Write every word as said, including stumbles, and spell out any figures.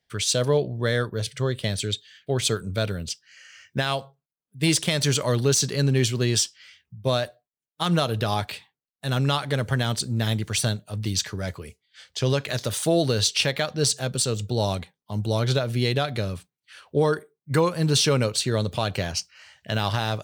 for several rare respiratory cancers for certain veterans. Now, these cancers are listed in the news release, but I'm not a doc, and I'm not going to pronounce ninety percent of these correctly. To look at the full list, check out this episode's blog on blogs dot v a dot gov, or go into the show notes here on the podcast, and I'll have